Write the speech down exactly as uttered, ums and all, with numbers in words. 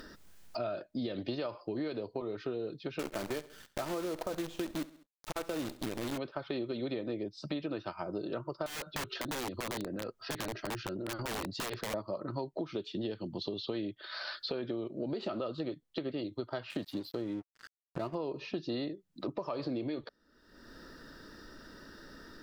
呃演比较活跃的，或者是就是感觉，然后这个会计师一他在演的，因为他是一个有点那个自闭症的小孩子，然后他就成年以后呢演的非常传神，然后演技也非常好，然后故事的情节也很不错，所以所以就我没想到这个这个电影会拍续集，所以然后续集不好意思你没有